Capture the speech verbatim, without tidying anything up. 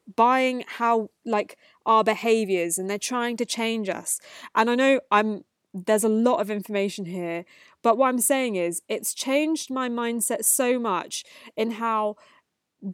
buying how like our behaviors, and they're trying to change us. And I know I'm there's a lot of information here, but what I'm saying is it's changed my mindset so much in how